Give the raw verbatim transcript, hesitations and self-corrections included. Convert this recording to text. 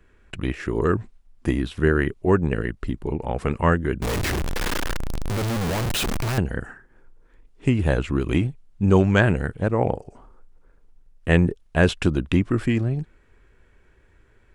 To be sure, these very ordinary people often are good-natured. But who wants a planner? He has really no manner at all. And as to the deeper feeling,